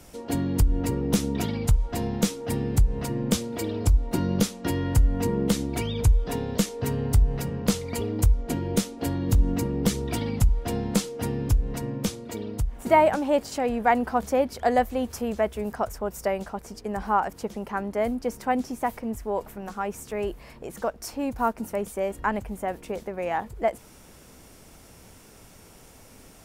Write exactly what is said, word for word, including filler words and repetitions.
Today I'm here to show you Wren Cottage, a lovely two bedroom Cotswold stone cottage in the heart of Chippen Camden, just twenty seconds walk from the high street. It's got two parking spaces and a conservatory at the rear. Let's